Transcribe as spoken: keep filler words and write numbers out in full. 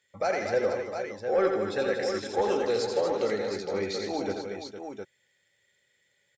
päris elu, olgu selleks siis kodudes, kontorites või stuudios.